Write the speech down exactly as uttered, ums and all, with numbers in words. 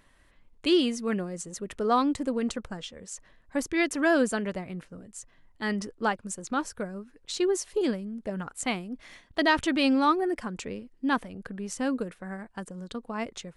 These were noises which belonged to the winter pleasures. Her spirits rose under their influence, and, like Missus Musgrove, she was feeling, though not saying, that after being long in the country, nothing could be so good for her as a little quiet cheerfulness.